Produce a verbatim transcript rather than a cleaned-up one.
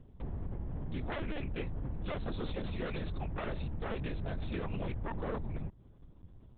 Igualmente, las asociaciones con parasitoides han sido muy poco documentadas.